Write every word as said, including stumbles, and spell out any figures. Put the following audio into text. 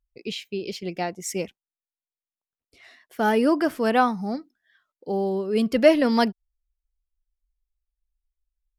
إيش في إيش اللي قاعد يصير. فيوقف وراهم وينتبه له مق